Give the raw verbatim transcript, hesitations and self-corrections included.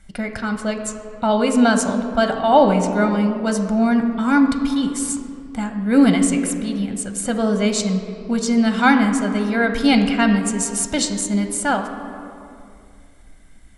Secret conflict, always muzzled but always growing, was born armed peace, that ruinous expedience of civilization which in the harness of the European cabinets is suspicious in itself.